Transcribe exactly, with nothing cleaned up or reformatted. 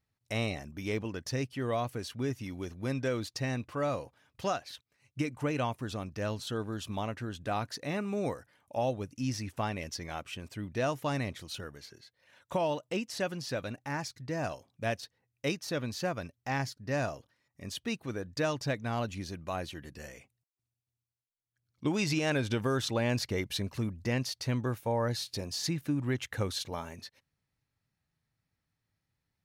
and be able to take your office with you with Windows ten Pro. Plus, get great offers on Dell servers, monitors, docks, and more, all with easy financing options through Dell Financial Services. Call eight seven seven, ask Dell. That's eight seven seven, ask Dell. And speak with a Dell Technologies advisor today. Louisiana's diverse landscapes include dense timber forests and seafood-rich coastlines.